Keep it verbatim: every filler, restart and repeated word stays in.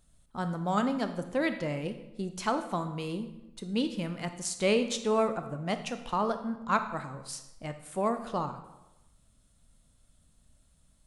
On the morning of the third day, he telephoned me to meet him at the stage door of the Metropolitan Opera House at four o'clock.